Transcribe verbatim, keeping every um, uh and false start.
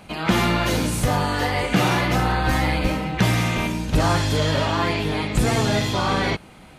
Inside my mind, doctor, I can't tell if I